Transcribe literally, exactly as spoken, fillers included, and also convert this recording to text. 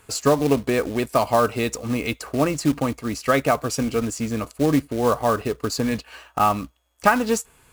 struggled a bit with the hard hits, only a twenty-two point three strikeout percentage on the season, a forty-four hard hit percentage. Um, kind of just